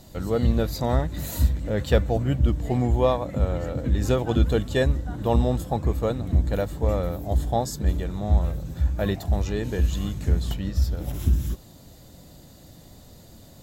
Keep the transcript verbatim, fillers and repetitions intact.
Loi mille neuf cent un euh, qui a pour but de promouvoir euh, les œuvres de Tolkien dans le monde francophone, donc à la fois euh, en France mais également euh, à l'étranger, Belgique, Suisse. Euh.